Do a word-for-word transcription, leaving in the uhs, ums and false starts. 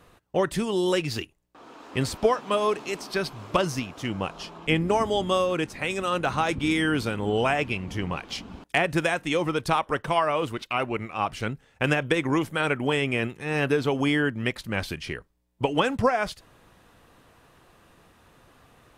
or too lazy. In sport mode, it's just buzzy too much. In normal mode, it's hanging on to high gears and lagging too much. Add to that the over-the-top Recaros, which I wouldn't option, and that big roof-mounted wing, and eh, there's a weird mixed message here. But when pressed,